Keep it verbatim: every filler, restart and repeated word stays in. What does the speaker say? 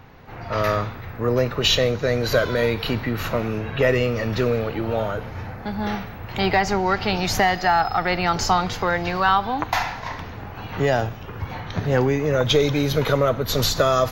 uh, relinquishing things that may keep you from getting and doing what you want. Mm-hmm. And you guys are working, you said, uh, already on songs for a new album? Yeah. Yeah, we, you know, J B's been coming up with some stuff.